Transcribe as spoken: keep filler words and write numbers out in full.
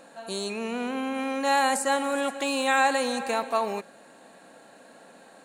إنا سنلقي عليك قولا